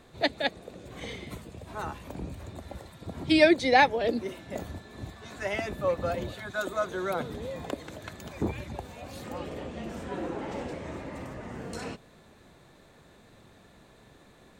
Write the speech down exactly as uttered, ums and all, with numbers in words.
ah. He owed you that one. Yeah. He's a handful, but he sure does love to run.